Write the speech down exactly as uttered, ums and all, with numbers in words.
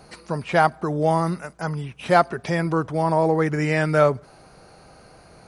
from chapter one, I mean chapter ten, verse one, all the way to the end of